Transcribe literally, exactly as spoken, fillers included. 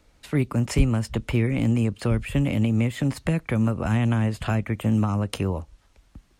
Frequency must appear in the absorption and emission spectrum of ionized hydrogen molecule.